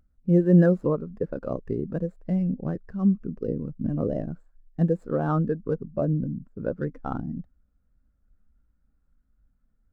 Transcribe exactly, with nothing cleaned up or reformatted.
He is in no sort of difficulty, but is staying quite comfortably with Menelaus, and is surrounded with abundance of every kind.